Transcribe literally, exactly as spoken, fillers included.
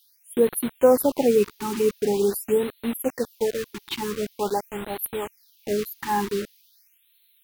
Su exitosa trayectoria y progresión hizo que fuera fichado por la Fundación Euskadi.